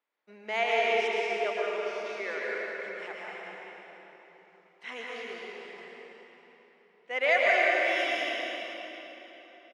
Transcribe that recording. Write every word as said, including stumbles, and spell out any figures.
Amazed to be able to hear in heaven. Thank you that every